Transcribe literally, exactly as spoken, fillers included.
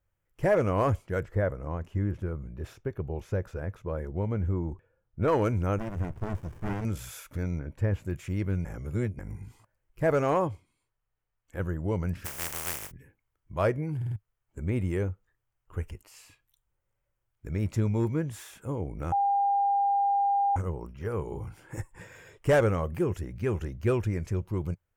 Kavanaugh, Judge Kavanaugh, accused of despicable sex acts by a woman who no one, not even her closest friends, can attest that she even had. Kavanaugh, every woman should. Biden, the media, crickets. The Me Too movements, oh, not old Joe. Kavanaugh, guilty, guilty, guilty until proven